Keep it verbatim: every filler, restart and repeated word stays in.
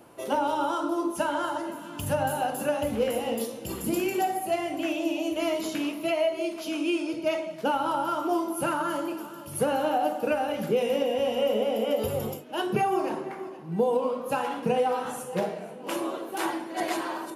La mulți ani să trăiești, zile senine și fericite, la mulți ani să trăiești. Împreună, mulți ani trăiască!